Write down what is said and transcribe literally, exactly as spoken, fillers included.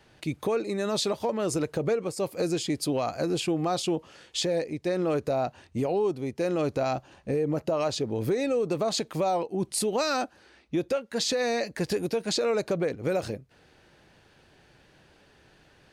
כי כל עניינו של החומר זה לקבל בסוף איזושהי צורה, איזשהו משהו שייתן לו את הייעוד וייתן לו את המטרה שבו. ואילו דבר שכבר הוא צורה, יותר קשה, יותר קשה לו לקבל, ולכן.